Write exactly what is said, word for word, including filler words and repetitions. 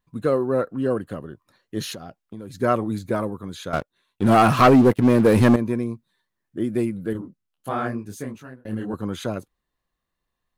We covered, we already covered it. His shot. You know, he's got to he's got to work on the shot. You know, I highly recommend that him and Denny, they they they find the same trainer and they work on the shots.